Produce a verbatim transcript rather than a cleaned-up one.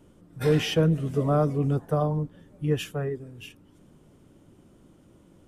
deixando de lado o Natal e as feiras